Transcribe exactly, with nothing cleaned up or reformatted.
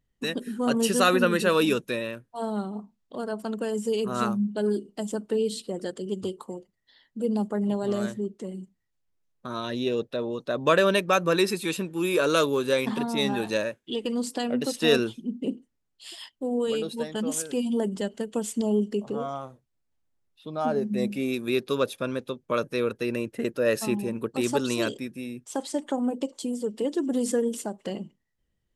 हैं। वो अच्छे हमेशा साबित सही हमेशा वही होते हैं। होते हैं। हाँ, और अपन को ऐसे हाँ। एग्जाम्पल ऐसा पेश किया जाता है कि देखो, बिना पढ़ने वाले हाँ। ऐसे होते हैं। हाँ ये होता है वो होता है, बड़े होने के बाद भले ही सिचुएशन पूरी अलग हो जाए, इंटरचेंज हो हाँ, जाए, लेकिन उस टाइम बट तो बहुत स्टिल। वो बट एक उस टाइम होता है ना, तो हमें, स्टेन लग जाता है पर्सनैलिटी पे। हाँ, सुना देते हैं हम्म। कि ये तो बचपन में तो पढ़ते वढ़ते ही नहीं थे, तो ऐसे ही थे, हाँ, इनको और टेबल नहीं सबसे आती थी। सबसे ट्रॉमेटिक चीज होती है जब रिजल्ट्स आते हैं।